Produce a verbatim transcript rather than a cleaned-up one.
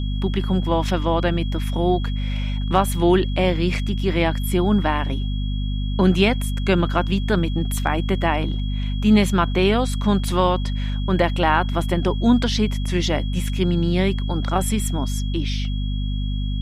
Publikum geworfen worden mit der Frage, was wohl eine richtige Reaktion wäre. Und jetzt gehen wir gerade weiter mit dem zweiten Teil. Ines Matthäus kommt zu Wort und erklärt, was denn der Unterschied zwischen Diskriminierung und Rassismus ist.